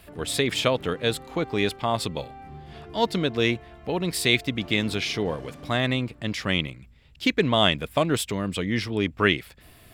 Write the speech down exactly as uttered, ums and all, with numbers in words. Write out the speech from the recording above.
or safe shelter as quickly as possible. Ultimately, boating safety begins ashore with planning and training. Keep in mind that thunderstorms are usually brief,